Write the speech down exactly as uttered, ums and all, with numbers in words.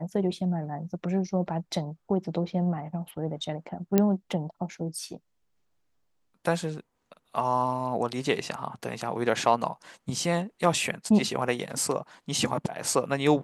色就先买蓝色，不是说把整柜子都先买上所有的 Jellycat， 不用整套收齐。但是啊、我理解一下哈，等一下，我有点烧脑。你先要选自己你喜欢的颜色，你喜欢白色，那你有